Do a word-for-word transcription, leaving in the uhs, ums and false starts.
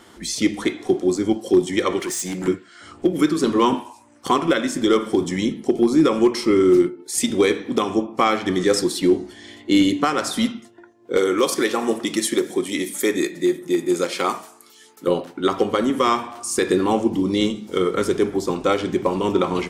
puissiez proposer vos produits à votre cible. Vous pouvez tout simplement prendre la liste de leurs produits, proposer dans votre site web ou dans vos pages de médias sociaux et par la suite, euh, lorsque les gens vont cliquer sur les produits et faire des, des, des, des achats, donc la compagnie va certainement vous donner euh, un certain pourcentage dépendant de l'arrangement